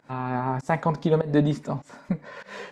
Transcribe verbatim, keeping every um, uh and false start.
à cinquante kilomètres de distance.